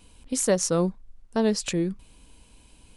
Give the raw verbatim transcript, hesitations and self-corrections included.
He says so. That is true.